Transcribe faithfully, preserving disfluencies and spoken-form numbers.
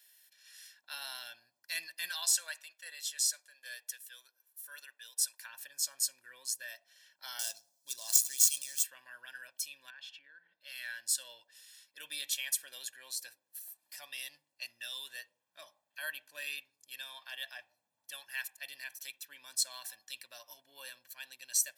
Um, and, and also I think that it's just something to, to feel, further build some confidence on some girls that, uh, we lost three seniors from our runner-up team last year. And so it'll be a chance for those girls to f- come in and know that, oh, I already played, you know, I, I don't have, I didn't have to take three months off and think about, oh boy, I'm finally going to step